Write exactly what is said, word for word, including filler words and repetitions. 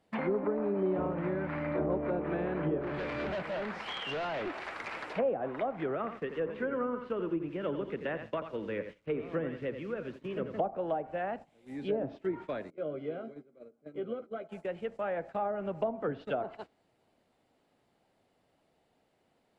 You're bringing me out here to help that man here. Right. Hey, I love your outfit. Uh, turn around so that we can get a look at that buckle there. Hey, friends, have you ever seen a buckle like that? We use yeah. it in street fighting. Oh, yeah? It, it looked like you got hit by a car and the bumper stuck.